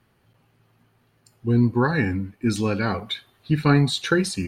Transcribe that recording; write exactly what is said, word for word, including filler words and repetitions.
When Brian is let out, he finds Tracy